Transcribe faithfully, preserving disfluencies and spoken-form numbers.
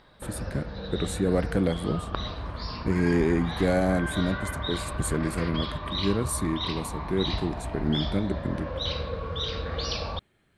física, pero sí abarca las dos. Eh, ya al final pues te puedes especializar en lo que tú quieras, si te vas a teórico o experimental, depende